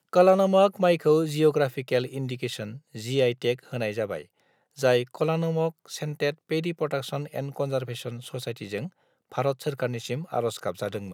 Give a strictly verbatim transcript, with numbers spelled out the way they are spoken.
कलानमक मायखौ जिअ'ग्राफिकेल इन्डिकेशन (जि आइ) टेग होनाय जाबाय, जाय कलानमक सेन्टेड पेदी प्रडाक्शन एन्ड कनजारभेशन ससाइटिजों भारत सोरखारनिसिम आरज गाबजादोंमोन।